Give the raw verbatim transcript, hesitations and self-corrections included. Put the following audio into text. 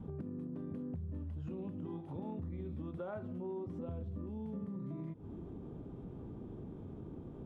junto com o riso das moças do Rio.